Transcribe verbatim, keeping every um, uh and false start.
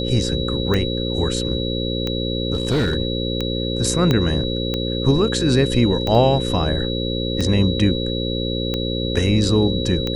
He's a great horseman. The third, the slender man, who looks as if he were all fire, is named Duke. Basil Duke.